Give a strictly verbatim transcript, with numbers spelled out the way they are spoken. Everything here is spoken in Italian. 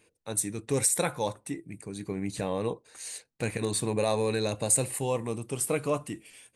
anzi, dottor Stracotti, così come mi chiamano, perché non sono bravo nella pasta al forno, dottor Stracotti.